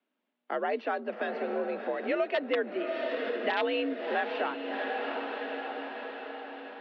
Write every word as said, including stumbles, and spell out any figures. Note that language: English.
Our right shot defenseman moving forward. You look at their D. Dahlin, left shot.